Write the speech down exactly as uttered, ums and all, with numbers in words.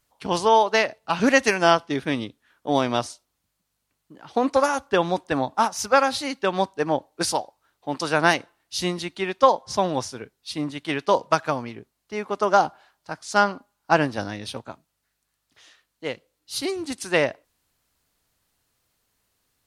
虚像で溢れてるなっていうふうに思います。本当だって思っても、あ、素晴らしいって思っても、嘘、本当じゃない。信じきると損をする。信じきると馬鹿を見るっていうことがたくさんあるんじゃないでしょうか。で、真実で